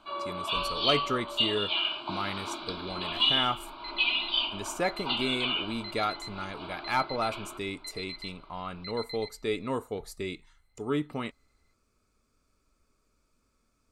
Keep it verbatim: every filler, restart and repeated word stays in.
T M S one, so like Drake here, minus the one and a half. In the second game we got tonight, we got Appalachian State taking on Norfolk State. Norfolk State, three point